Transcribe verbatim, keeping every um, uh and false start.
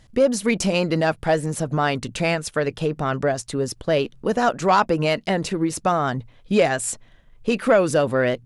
Bibbs retained enough presence of mind to transfer the capon breast to his plate without dropping it and to respond, "Yes." He crows over it.